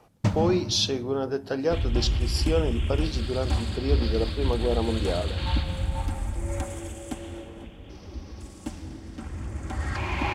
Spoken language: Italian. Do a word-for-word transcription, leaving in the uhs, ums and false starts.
Poi segue una dettagliata descrizione di Parigi durante il periodo della Prima Guerra Mondiale.